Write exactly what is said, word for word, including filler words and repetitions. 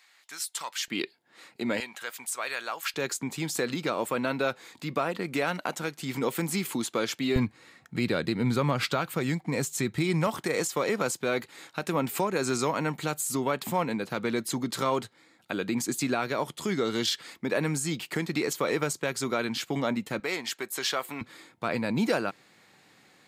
Das Topspiel. Immerhin treffen zwei der laufstärksten Teams der Liga aufeinander, die beide gern attraktiven Offensivfußball spielen. Weder dem im Sommer stark verjüngten S C P noch der S V Elversberg hatte man vor der Saison einen Platz so weit vorn in der Tabelle zugetraut. Allerdings ist die Lage auch trügerisch. Mit einem Sieg könnte die S V Elversberg sogar den Sprung an die Tabellenspitze schaffen. Bei einer Niederlage